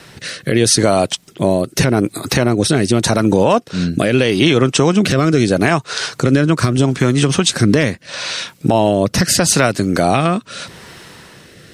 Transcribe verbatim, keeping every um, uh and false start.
에리어스가 어, 태어난 태어난 곳은 아니지만 자란 곳, 음. 뭐 엘에이 이런 쪽은 좀 개방적이잖아요. 그런 데는 좀 감정 표현이 좀 솔직한데 뭐 텍사스라든가